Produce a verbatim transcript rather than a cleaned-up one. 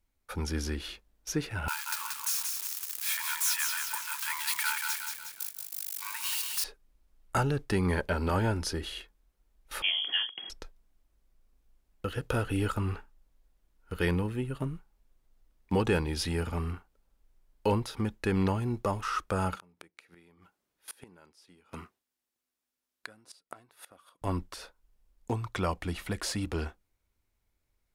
Schaffen Sie sich Sicherheit. Finanzielle Unabhängigkeit. Nicht alle Dinge erneuern sich. Reparieren, renovieren, modernisieren und mit dem neuen Bausparen bequem finanzieren. Ganz einfach und unglaublich flexibel.